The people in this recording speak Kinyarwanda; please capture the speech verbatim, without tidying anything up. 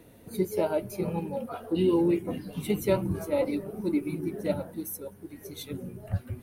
icyo cyaha cy'inkomoko kuri wowe ni cyo cyakubyariye gukora ibindi byaha byose wakurikijeho